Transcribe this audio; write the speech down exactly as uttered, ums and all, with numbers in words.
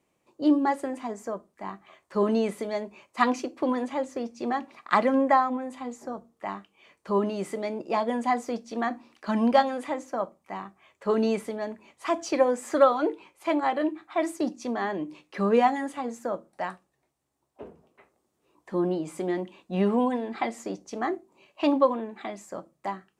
입맛은 살 수 없다. 돈이 있으면 장식품은 살 수 있지만 아름다움은 살 수 없다. 돈이 있으면 약은 살 수 있지만 건강은 살 수 없다. 돈이 있으면 사치스러운 생활은 할 수 있지만 교양은 살 수 없다. 돈이 있으면 유흥은 할 수 있지만 행복은 할 수 없다.